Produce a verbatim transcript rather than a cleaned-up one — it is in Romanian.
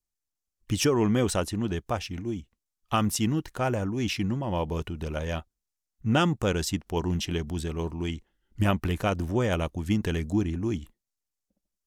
Piciorul meu s-a ținut de pașii lui. Am ținut calea lui și nu m-am abătut de la ea. N-am părăsit poruncile buzelor lui. Mi-am plecat voia la cuvintele gurii lui.